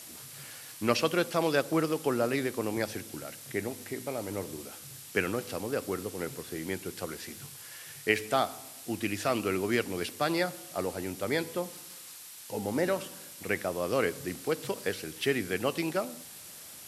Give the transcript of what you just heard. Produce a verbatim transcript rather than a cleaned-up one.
Nosotros estamos de acuerdo con la Ley de Economía Circular, que no quepa la menor duda, pero no estamos de acuerdo con el procedimiento establecido. Está utilizando el Gobierno de España a los ayuntamientos como meros recaudadores de impuestos, es el sheriff de Nottingham,